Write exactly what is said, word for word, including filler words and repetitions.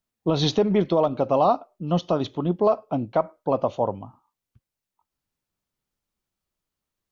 L'assistent virtual en català no està disponible en cap plataforma.